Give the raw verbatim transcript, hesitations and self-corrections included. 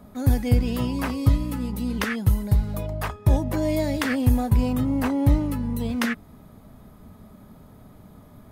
ආදරේ ගිලිහුණා ඔබ යයි මගෙන්